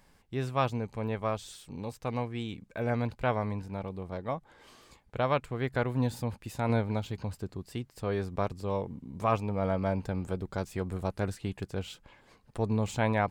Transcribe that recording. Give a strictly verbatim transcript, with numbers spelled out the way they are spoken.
jest ważny, ponieważ no, stanowi element prawa międzynarodowego. Prawa człowieka również są wpisane w naszej konstytucji, co jest bardzo ważnym elementem w edukacji obywatelskiej, czy też podnoszenia